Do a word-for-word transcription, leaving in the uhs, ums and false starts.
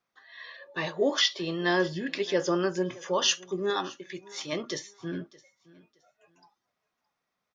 Bei hochstehender südlicher Sonne sind Vorsprünge am effizientesten.